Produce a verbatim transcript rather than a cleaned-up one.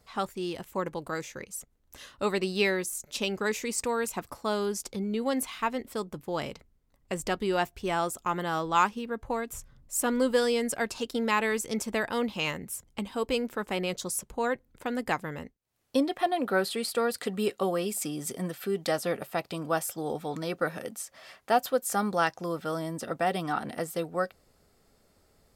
healthy, affordable groceries. Over the years, chain grocery stores have closed and new ones haven't filled the void. As W F P L's Amina Elahi reports, some Louisvillians are taking matters into their own hands and hoping for financial support from the government. Independent grocery stores could be oases in the food desert affecting West Louisville neighborhoods. That's what some Black Louisvillians are betting on as they work